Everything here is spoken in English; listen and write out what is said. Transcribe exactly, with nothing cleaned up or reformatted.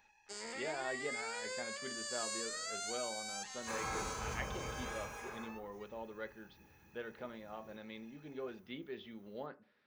Yeah, again, I, I kind of tweeted this out the, as well on a Sunday because I can't keep up anymore with all the records that are coming up. And I mean, you can go as deep as you want